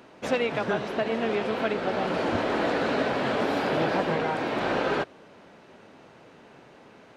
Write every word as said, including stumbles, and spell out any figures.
No seria capaç, estaria nerviós, ho faria per tant.